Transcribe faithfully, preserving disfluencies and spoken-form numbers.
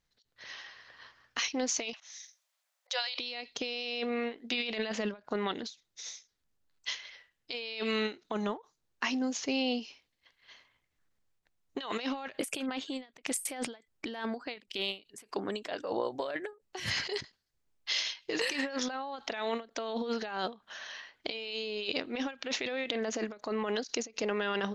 Ay, no sé. Yo diría que mm, vivir en la selva con monos. Em, ¿o no? Ay, no sé. No, mejor. Es que imagínate que seas la, la mujer que se comunica como mono. Es que esa es la otra, uno todo juzgado. Eh, mejor prefiero vivir en la selva con monos que sé que no me van a